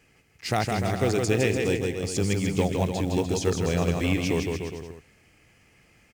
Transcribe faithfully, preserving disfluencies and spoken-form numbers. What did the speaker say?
tracking macros that say, hey, like, like assuming you don't want to look a certain way on a beach, or